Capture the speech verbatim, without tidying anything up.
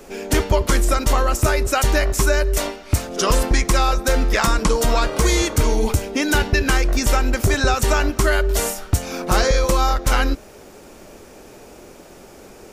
Hypocrites and parasites are tech set. Just because them can't do what we do. In at the Nikes and the fillers and crepes, I walk and